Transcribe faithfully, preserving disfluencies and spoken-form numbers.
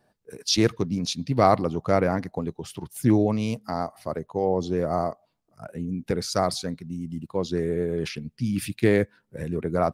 eh, cerco di incentivarla a giocare anche con le costruzioni, a fare cose, a, a interessarsi anche di, di, di cose scientifiche. Eh, le ho regalato